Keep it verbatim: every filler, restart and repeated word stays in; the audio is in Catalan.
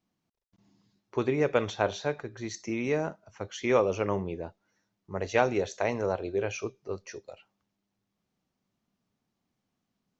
Podria pensar-se que existiria afecció a la zona humida, marjal i estany de la ribera sud del Xúquer.